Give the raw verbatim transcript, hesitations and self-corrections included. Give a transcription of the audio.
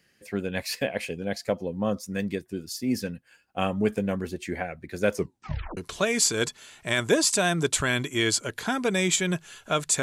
through the next, actually the next couple of months, and then get through the season um, with the numbers that you have, because that's a replace it. And this time the trend is a combination of